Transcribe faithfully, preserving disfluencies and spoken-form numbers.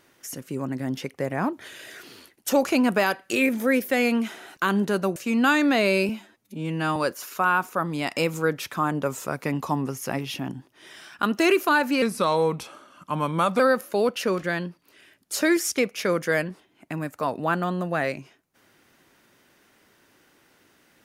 So if you want to go and check that out. Talking about everything under the... If you know me, you know it's far from your average kind of fucking conversation. I'm thirty-five years old. I'm a mother of four children, two stepchildren, and we've got one on the way.